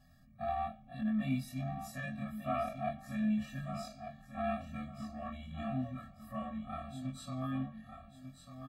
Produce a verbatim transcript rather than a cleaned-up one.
Uh, an amazing set of uh, clinicians, uh, Doctor Ronnie Young from uh, Switzerland.